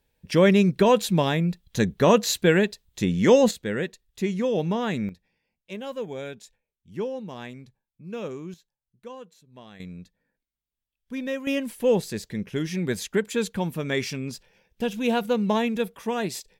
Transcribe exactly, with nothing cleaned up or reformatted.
joining God's mind to God's spirit to your spirit to your mind. In other words, your mind knows God's mind. We may reinforce this conclusion with Scripture's confirmations that we have the mind of Christ